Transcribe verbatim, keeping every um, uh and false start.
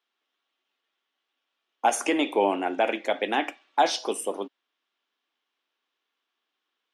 Azkenekoon aldarrikapenak asko zorrotzagoak izan ziren.